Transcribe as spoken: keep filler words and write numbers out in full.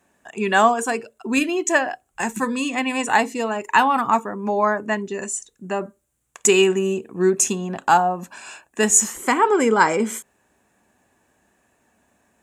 You know, it's like we need to, for me anyways, I feel like I want to offer more than just the daily routine of this family life.